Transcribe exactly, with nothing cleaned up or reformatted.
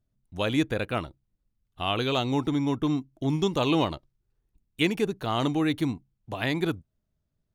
വലിയ തിരക്കാണ്, ആളുകൾ അങ്ങോട്ടും ഇങ്ങോട്ടും ഉന്തും തള്ളുമാണ്, എനിക്കത് കാണുമ്പോഴേക്കും ഭയങ്കര